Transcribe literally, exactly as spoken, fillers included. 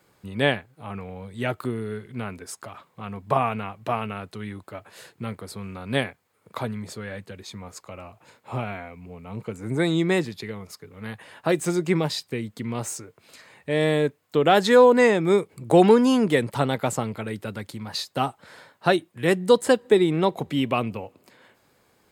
にね、あの焼くなんですか、あのバーナーバーナーというか、なんかそんなねカニ味噌焼いたりしますから、はい、もうなんか全然イメージ違うんですけどね。はい、続きましていきます。えー、っとラジオネームゴム人間田中さんからいただきました。はい、レッドツェッペリンのコピーバンド